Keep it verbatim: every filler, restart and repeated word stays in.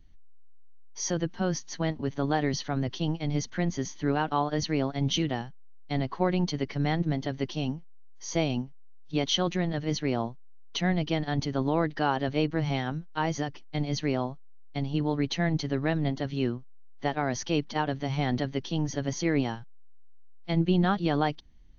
So the posts went with the letters from the king and his princes throughout all Israel and Judah, and according to the commandment of the king, saying, Ye children of Israel, turn again unto the Lord God of Abraham, Isaac, and Israel, and he will return to the remnant of you, that are escaped out of the hand of the kings of Assyria. And be not ye like